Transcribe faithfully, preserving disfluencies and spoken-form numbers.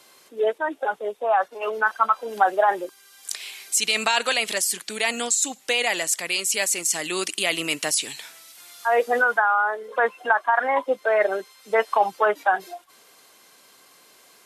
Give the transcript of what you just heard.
y eso, entonces se hace una cama como más grande. Sin embargo, la infraestructura no supera las carencias en salud y alimentación. A veces nos daban pues la carne súper descompuesta.